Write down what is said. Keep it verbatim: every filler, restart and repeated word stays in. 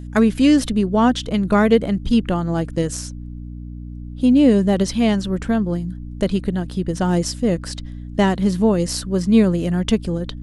I refused to be watched and guarded and peeped on like this. He knew that his hands were trembling, that he could not keep his eyes fixed, that his voice was nearly inarticulate.